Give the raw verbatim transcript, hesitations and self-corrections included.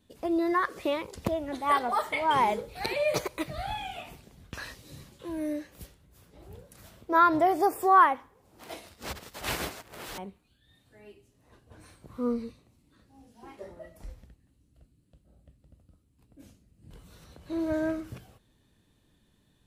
And you're not panicking about a flood. uh, Mom, there's a flood. Great. Um, uh,